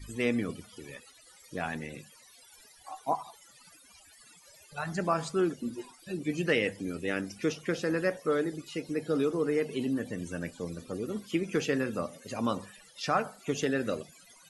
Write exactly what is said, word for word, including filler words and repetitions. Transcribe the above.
izleyemiyorduk gibi. Yani a, bence başlığı gücü de yetmiyordu. Yani köş, köşeler hep böyle bir şekilde kalıyordu. Orayı hep elimle temizlemek zorunda kalıyordum. Kiwi köşeleri de aman Shark köşeleri de alıp